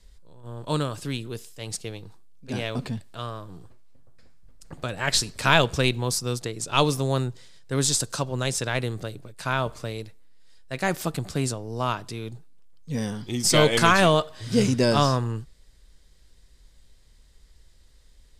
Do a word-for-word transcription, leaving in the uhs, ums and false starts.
Um, oh no, three with Thanksgiving. But yeah. Okay. Um, but actually, Kyle played most of those days. I was the one. There was just a couple nights that I didn't play, but Kyle played. That guy fucking plays a lot, dude. Yeah. He's so Kyle. Yeah, he does. Um.